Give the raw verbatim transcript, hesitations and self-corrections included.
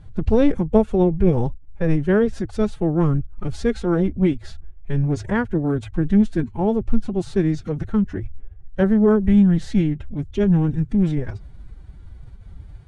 The play of Buffalo Bill had a very successful run of six or eight weeks, and was afterwards produced in all the principal cities of the country, everywhere being received with genuine enthusiasm.